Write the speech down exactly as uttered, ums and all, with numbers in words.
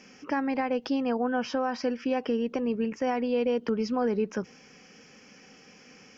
Kamerarekin egun osoa selfieak egiten ibiltzeari ere turismo deritzote.